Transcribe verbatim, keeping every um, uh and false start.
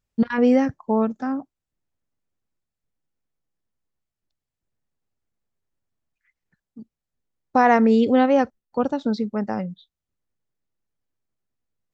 Una vida corta, para mí, una vida corta son cincuenta años.